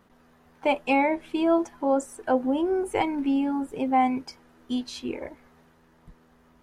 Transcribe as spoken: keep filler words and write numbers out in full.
The airfield hosts a Wings and Wheels event each year.